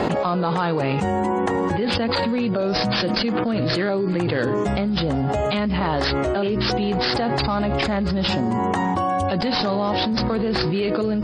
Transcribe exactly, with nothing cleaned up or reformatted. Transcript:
on the highway. This X three boasts a two point oh liter engine and has a eight speed Steptonic transmission. Additional options for this vehicle include